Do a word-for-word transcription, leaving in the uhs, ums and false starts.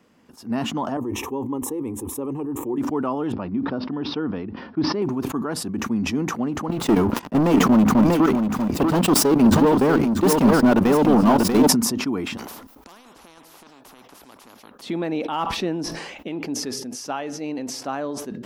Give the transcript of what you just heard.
It's a national average twelve-month savings of seven hundred forty-four dollars by new customers surveyed who saved with Progressive between June twenty twenty-two and May twenty twenty-three. Potential savings will vary. Discounts not available in all states and situations. Too many options, inconsistent sizing, and styles that